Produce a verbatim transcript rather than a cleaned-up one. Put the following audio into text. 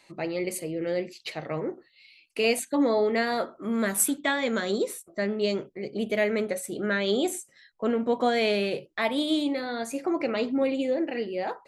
acompaña el desayuno del chicharrón, que es como una masita de maíz, también li- literalmente así, maíz con un poco de harina, así es como que maíz molido en realidad,